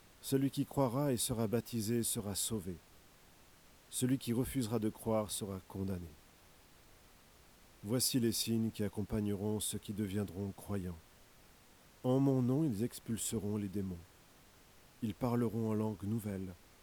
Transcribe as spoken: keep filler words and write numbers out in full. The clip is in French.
Celui qui croira et sera baptisé sera sauvé. Celui qui refusera de croire sera condamné. Voici les signes qui accompagneront ceux qui deviendront croyants. En mon nom, ils expulseront les démons. Ils parleront en langue nouvelle.